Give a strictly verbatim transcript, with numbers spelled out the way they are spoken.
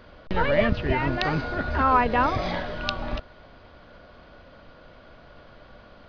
You never answer even. Oh, I don't?